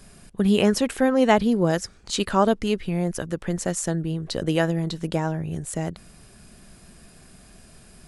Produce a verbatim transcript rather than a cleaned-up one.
When he answered firmly that he was, she called up the appearance of the Princess Sunbeam to the other end of the gallery and said,